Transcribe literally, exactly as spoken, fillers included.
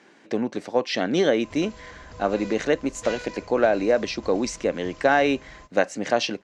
עיתונות לפחות שאני ראיתי, אבל היא בהחלט מצטרפת לכל העלייה בשוק הוויסקי האמריקאי והצמיחה של